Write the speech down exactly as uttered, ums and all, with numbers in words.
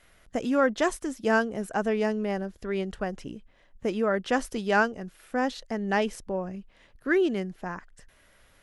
that you are just as young as other young men of three and twenty, that you are just a young and fresh and nice boy, green in fact.